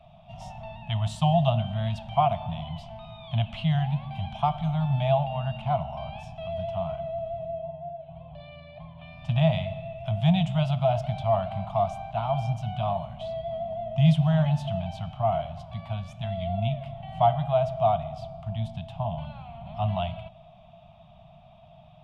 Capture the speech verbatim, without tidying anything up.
They were sold under various product names and appeared in popular mail-order catalogs of the time. Today, a vintage Resouglass guitar can cost thousands of dollars. These rare instruments are prized because their unique fiberglass bodies produced a tone unlike